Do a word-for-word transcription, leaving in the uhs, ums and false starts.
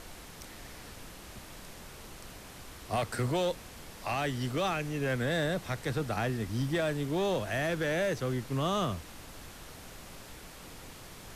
아 그거 아 이거 아니라네. 밖에서 난리. 이게 아니고 앱에 저기 있구나.